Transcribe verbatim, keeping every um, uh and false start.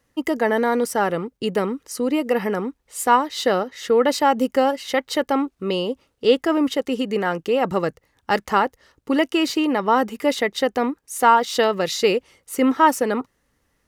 गणनानुसारम् इदं सूर्यग्रहणं सा.श. षोडशाधिक षट्शतं मे एकविंशतिः दिनाङ्के अभवत्, अर्थात् पुलकेशी नवाधिक षट्शतं सा.श. वर्षे सिंहासनम्